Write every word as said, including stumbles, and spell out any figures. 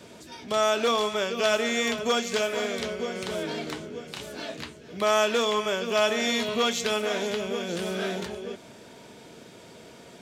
معلومه غریب کشتنه، معلومه غریب کشتنه.